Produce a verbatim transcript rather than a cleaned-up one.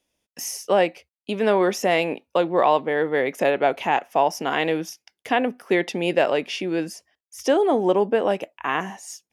like, even though we're saying, like, we're all very, very excited about Cat False Nine, it was kind of clear to me that, like, she was still in a little bit, like, ass